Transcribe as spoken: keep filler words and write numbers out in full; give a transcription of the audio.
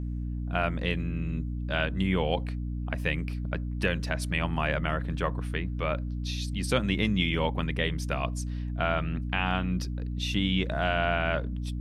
um, in uh, New York, I think. Uh, don't test me on my American geography, but you're certainly in New York when the game starts. Um, and she uh,